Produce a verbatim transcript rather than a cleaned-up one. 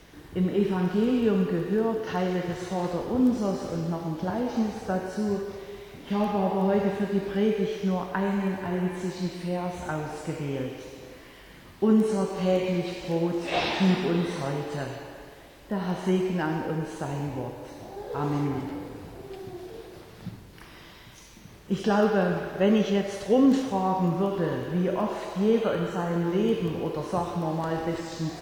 im Evangelium gehört, Teile des Vaterunsers und noch ein Gleichnis dazu. Ich habe aber heute für die Predigt nur einen einzigen Vers ausgewählt. Unser täglich Brot gib uns heute. Der Herr segne an uns sein Wort. Amen. Ich glaube, wenn ich jetzt rumfragen würde, wie oft jeder in seinem Leben oder sagen wir mal ein bisschen